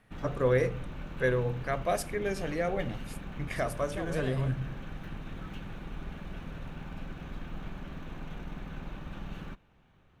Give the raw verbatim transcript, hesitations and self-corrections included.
Aprobé, pero capaz que le salía buena. Capaz que Está le salía buena. buena.